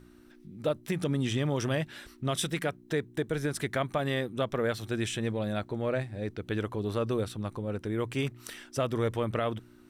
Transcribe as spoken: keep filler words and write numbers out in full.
Týmto my nič nemôžeme. No a čo týka tej, tej prezidentskej kampane, za prvé, ja som vtedy ešte nebol ani na komore, hej, to je päť rokov dozadu, ja som na komore tri roky. Za druhé, poviem pravdu,